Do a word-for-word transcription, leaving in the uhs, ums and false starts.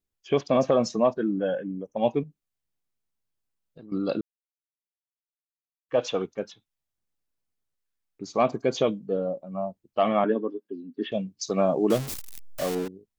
شفت مثلا صناعه ال- الطماطم، ال- الكاتشب الكاتشب صناعه الكاتشب، آه، انا كنت عامل عليها برضه برزنتيشن سنه اولى او